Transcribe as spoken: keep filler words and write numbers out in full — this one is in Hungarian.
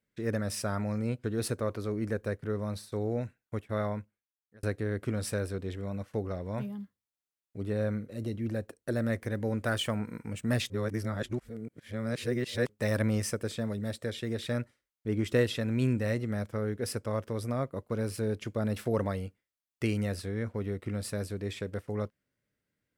érdemes számolni, hogy összetartozó ügyletekről van szó, hogyha ezek külön szerződésben vannak foglalva. Igen. Ugye egy-egy ügylet elemekre bontása, most mesterségesen, természetesen, vagy mesterségesen, végülis teljesen mindegy, mert ha ők összetartoznak, akkor ez csupán egy formai tényező, hogy külön szerződésekbe foglalt.